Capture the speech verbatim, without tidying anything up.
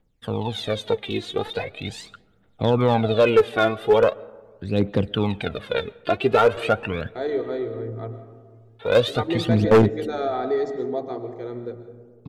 فببص يا اسطى كيس، بفتح كيس، هو بيبقى متغلف فاهم في ورق زي الكرتون كده فاهم، انت اكيد عارف شكله يعني. ايوه ايوه ايوه عارف. فيا اسطى عاملين الكيس باكت مزيت. كده عليه اسم المطعم والكلام ده.